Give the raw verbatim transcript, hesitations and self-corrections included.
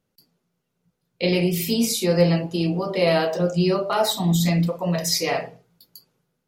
El edificio del antiguo teatro dio paso a un centro comercial.